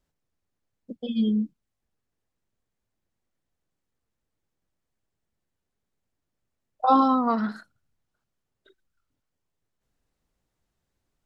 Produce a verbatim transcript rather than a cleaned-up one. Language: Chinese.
嗯，哦，